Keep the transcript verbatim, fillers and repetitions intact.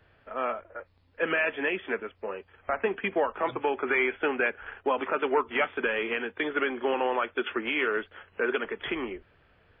uh, imagination at this point. I think people are comfortable because they assume that, well, because it worked yesterday and things have been going on like this for years, that it's going to continue.